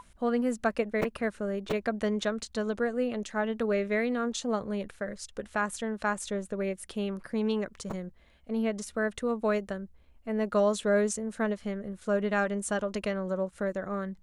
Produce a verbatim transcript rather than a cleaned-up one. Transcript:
Holding his bucket very carefully, Jacob then jumped deliberately and trotted away very nonchalantly at first, but faster and faster as the waves came creaming up to him, and he had to swerve to avoid them, and the gulls rose in front of him and floated out and settled again a little further on.